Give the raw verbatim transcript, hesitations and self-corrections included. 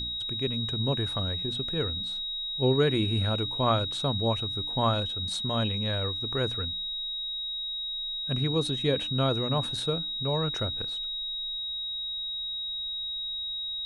was beginning to modify his appearance. Already he had acquired somewhat of the quiet and smiling air of the brethren, and he was as yet neither an officer nor a Trappist.